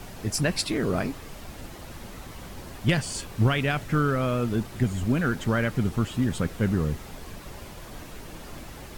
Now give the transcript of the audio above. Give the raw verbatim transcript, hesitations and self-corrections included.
It's next year, right? Yes, right after, uh, because it's winter, it's right after the first year. It's like February.